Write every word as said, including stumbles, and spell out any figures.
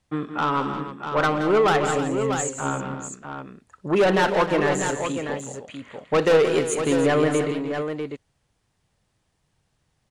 um, what I'm realizing is um, um, we are not organized as a people, whether it's the melanated